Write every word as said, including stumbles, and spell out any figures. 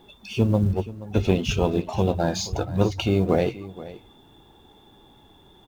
Humans would eventually colonize the Milky Way.